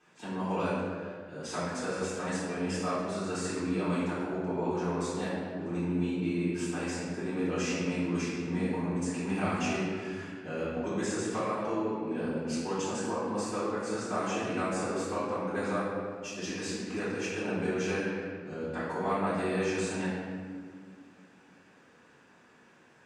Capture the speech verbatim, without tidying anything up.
Mnoho let sankce ze strany Spojených států se zesilují a mají takovou povahu, že vlastně ovlivňují i vztahy s některými dalšími důležitými ekonomickými hráči. Pokud by se stal na tu společenskou atmosféru, tak se zdá, že Irán se dostal tam, kde za čtyři desítky let ještě nebyl, že taková naděje, že se ně